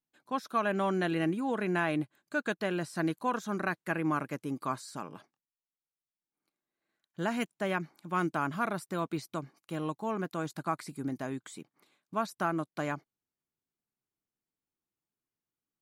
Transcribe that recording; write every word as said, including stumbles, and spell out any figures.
koska olen onnellinen juuri näin kökötellessäni Korson räkkärimarketin kassalla. Lähettäjä Vantaan harrasteopisto kello kolmetoista kaksikymmentäyksi. Vastaanottaja